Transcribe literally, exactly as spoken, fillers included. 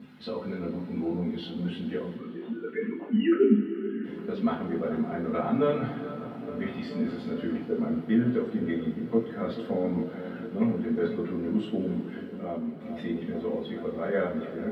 Ist auch in einer guten Wohnung ist, müssen die auch renovieren. Das machen wir bei dem einen oder anderen. Am wichtigsten ist es natürlich bei meinem Bild auf den gängigen Podcast-Formen, ne, und dem Best Local Newsroom. Ähm, ich sehe nicht mehr so aus wie vor drei Jahren. Ich bin